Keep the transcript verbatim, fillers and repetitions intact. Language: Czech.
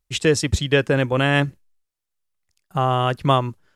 pište, jestli přijdete nebo ne. A ať mám